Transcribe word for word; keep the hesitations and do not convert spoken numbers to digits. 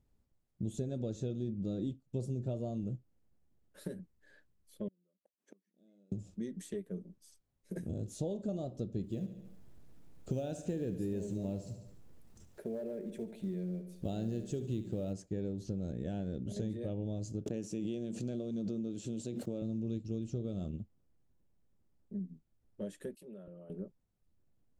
Bu sene başarılıydı da ilk kupasını kazandı. Sonunda. Çok Evet. büyük bir şey kazandınız. Evet. Sol kanatta peki? Kvaratskhelia diyesin Solda varsa. Kvara çok iyi, evet. Bence çok iyi Kvaratskhelia bu sene. Yani bu seneki Bence performansı da P S G'nin final oynadığında düşünürsek Kvara'nın buradaki rolü çok önemli. Hı. Başka kimler vardı?